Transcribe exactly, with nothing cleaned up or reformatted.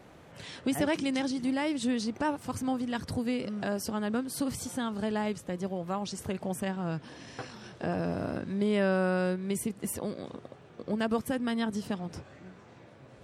Oui, c'est vrai que l'énergie du live, je j'ai pas forcément envie de la retrouver mm. euh, sur un album, sauf si c'est un vrai live, c'est-à-dire on va enregistrer le concert. Euh, euh, mais euh, mais c'est, c'est on, on aborde ça de manière différente.